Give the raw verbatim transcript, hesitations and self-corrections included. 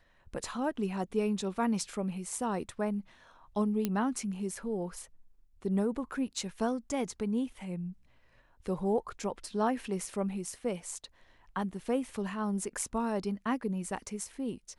But hardly had the angel vanished from his sight when, on remounting his horse, the noble creature fell dead beneath him. The hawk dropped lifeless from his fist, and the faithful hounds expired in agonies at his feet.